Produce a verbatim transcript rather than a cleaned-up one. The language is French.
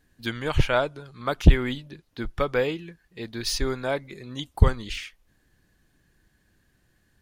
de Murchad, MacLeod, de Pabail et de Seonag Nicquanich.